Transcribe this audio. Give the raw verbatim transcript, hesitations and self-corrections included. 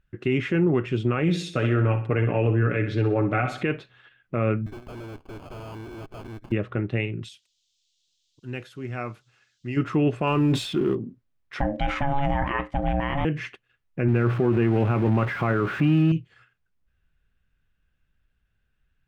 which is nice that you're not putting all of your eggs in one basket. Uh, P D F contains. Next, we have mutual funds. Uh, traditionally, they're actively managed, and therefore they will have a much higher fee.